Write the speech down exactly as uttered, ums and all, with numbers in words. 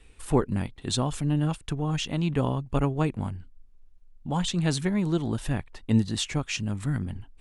Fortnight is often enough to wash any dog but a white one. Washing has very little effect in the destruction of vermin,